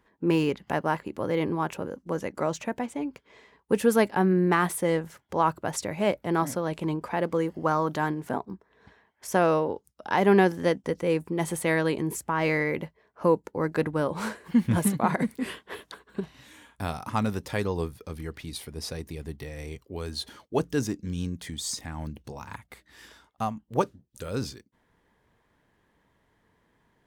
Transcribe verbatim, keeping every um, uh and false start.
made by Black people. They didn't watch, what was it, Girls Trip, I think, which was like a massive blockbuster hit and also right. like an incredibly well done film. So I don't know that that they've necessarily inspired hope or goodwill thus far. Uh, Hannah, the title of, of your piece for the site the other day was, "What does it mean to sound Black?" Um, what does it